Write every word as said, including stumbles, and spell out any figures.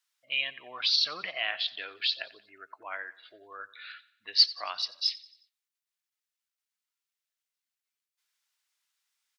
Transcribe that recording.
and or soda ash dose that would be required for this process.